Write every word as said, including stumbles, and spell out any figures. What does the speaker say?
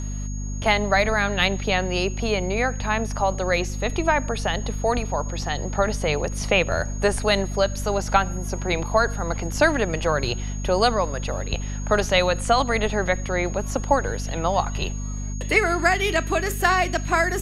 Ken, right around nine p m the A P and New York Times called the race fifty-five percent to forty-four percent in Protasiewicz's favor. This win flips the Wisconsin Supreme Court from a conservative majority to a liberal majority. Protasiewicz celebrated her victory with supporters in Milwaukee. They were ready to put aside the partisan